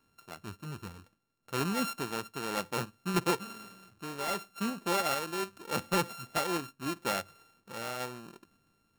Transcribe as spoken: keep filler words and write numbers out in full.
Klar. Das nächste Restaurant davon. Du warst super eilig. Servus, Peter. Ähm,